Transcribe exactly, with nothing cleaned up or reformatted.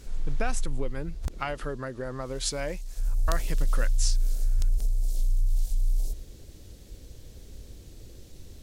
The best of women, I've heard my grandmother say, are hypocrites.